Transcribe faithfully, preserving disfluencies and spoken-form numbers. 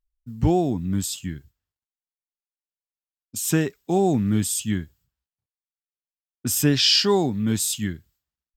Beau monsieur. C'est haut monsieur. C'est chaud monsieur.